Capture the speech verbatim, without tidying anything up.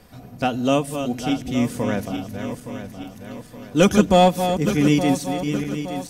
That love will keep you forever. Look above if you need inspiration.